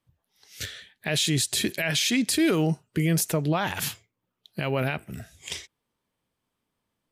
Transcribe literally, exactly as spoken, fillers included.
As she's t- as she too begins to laugh at what happened.